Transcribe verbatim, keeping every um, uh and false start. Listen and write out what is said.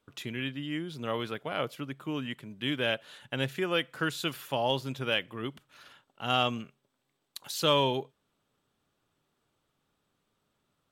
opportunity to use, and they're always like, wow, it's really cool you can do that. And I feel like Cursive falls into that group. Um, so